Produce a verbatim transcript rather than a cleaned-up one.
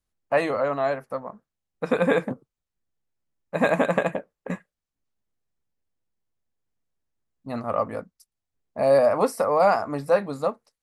ايوه ايوه انا عارف طبعا. يا نهار ابيض. آه بص هو مش زيك بالظبط.